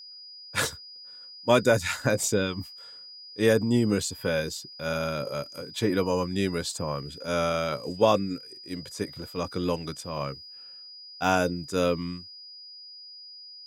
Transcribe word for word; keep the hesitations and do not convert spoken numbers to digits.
my dad had um, he had numerous affairs, uh, uh, cheated on my mum numerous times. Uh, one in particular for like a longer time, and um,